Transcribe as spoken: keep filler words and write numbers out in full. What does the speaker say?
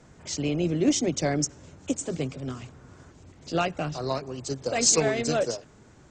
Actually, in evolutionary terms, it's the blink of an eye. Do you like that? I like what you did there. Thank you very much.